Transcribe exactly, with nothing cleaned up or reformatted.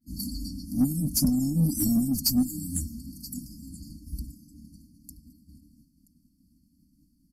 Live tomorrow and live tomorrow.